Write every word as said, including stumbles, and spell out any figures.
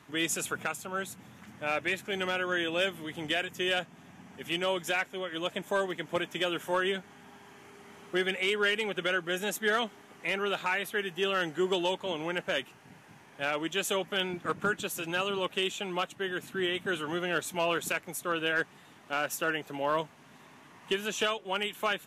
basis for customers. Uh, basically, no matter where you live, we can get it to you. If you know exactly what you're looking for, we can put it together for you. We have an A rating with the Better Business Bureau, and we're the highest rated dealer on Google Local in Winnipeg. Uh, we just opened or purchased another location, much bigger, three acres. We're moving our smaller second store there uh, starting tomorrow. Give us a shout, one eight five